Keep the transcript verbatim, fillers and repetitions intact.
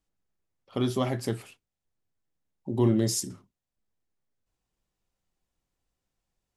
خلص واحد صفر. جول ميسي.